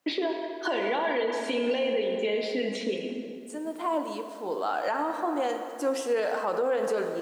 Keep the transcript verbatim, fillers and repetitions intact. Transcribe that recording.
是很让人心累的一件事情，真的太离谱了。然后后面就是好多人就离